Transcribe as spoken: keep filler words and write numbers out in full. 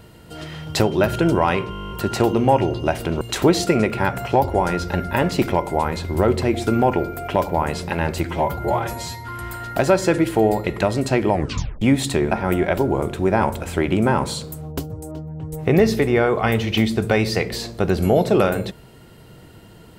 Tilt left and right to tilt the model left and right. Twisting the cap clockwise and anti-clockwise rotates the model clockwise and anti-clockwise. As I said before, it doesn't take long to get used to how you ever worked without a three D mouse. In this video, I introduced the basics, but there's more to learn.